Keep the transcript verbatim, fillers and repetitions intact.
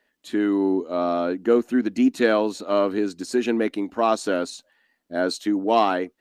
to uh, go through the details of his decision-making process as to why